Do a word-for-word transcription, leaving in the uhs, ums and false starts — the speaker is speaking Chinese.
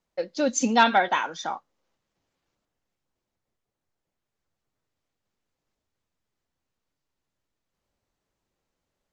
就情感本打的少。